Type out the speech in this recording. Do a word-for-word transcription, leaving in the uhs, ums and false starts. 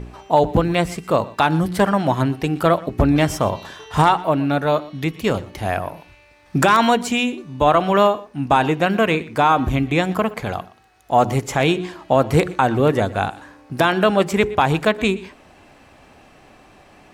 औपन्यासिक कान्हूचरण महांतींकर उपन्यास हा अन्नर द्वितीय अध्याय। गाँ मझी बरमूल बालीदांडरे गाँ भेंडियांकर खेल। अधे छाई अधे आलुओ जागा। दांड मझिरे पाही काटी